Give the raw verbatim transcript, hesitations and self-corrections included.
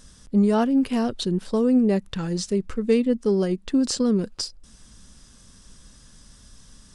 In yachting caps and flowing neckties, they pervaded the lake to its limits.